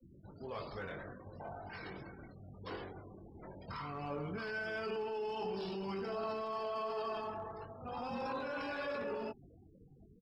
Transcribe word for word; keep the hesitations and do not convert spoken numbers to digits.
Kulak menee. Halleluja.